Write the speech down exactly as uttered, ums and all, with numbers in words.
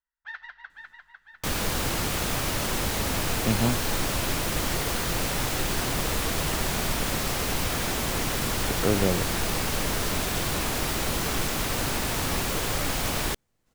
Hı hı. Öyle olur.